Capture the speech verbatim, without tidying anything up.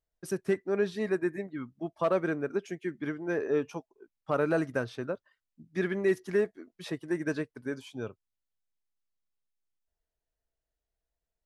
Mesela teknolojiyle dediğim gibi bu para birimleri de çünkü birbirine e, çok paralel giden şeyler. Birbirini etkileyip bir şekilde gidecektir diye düşünüyorum.